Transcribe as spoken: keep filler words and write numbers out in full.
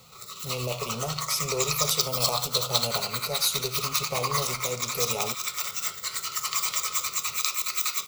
Nella prima, Silori faceva una rapida panoramica sulle principali novità editoriali